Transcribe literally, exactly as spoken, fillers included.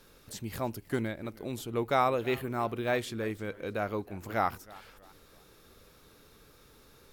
dat migranten kunnen en dat onze lokale, regionaal bedrijfsleven uh, daar ook om vraagt.